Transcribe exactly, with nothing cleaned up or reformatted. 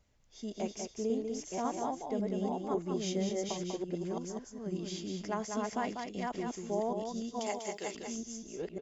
He explained some of the main provisions of the bill, which he classified into four key categories.